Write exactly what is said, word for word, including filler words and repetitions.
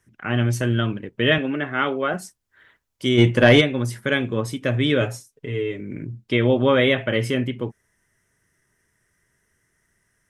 Ah, no me sale el nombre, pero eran como unas aguas que traían como si fueran cositas vivas, eh, que vos, vos veías, parecían tipo